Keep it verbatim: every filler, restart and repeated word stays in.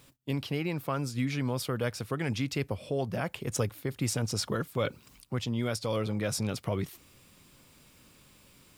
in Canadian funds, usually most of our decks, if we're going to G-tape a whole deck, it's like fifty cents a square foot, which in U S dollars, I'm guessing that's probably